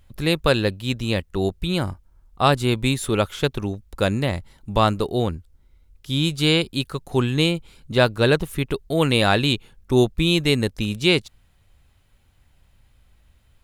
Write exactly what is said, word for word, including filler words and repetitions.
बोतलें पर लग्गी दियां टोपियां अजें बी सुरक्षत रूप कन्नै बंद होन, की जे इक खु'ल्लने जां गलत फिट होने आह्‌ली टोपियें दे नतीजे च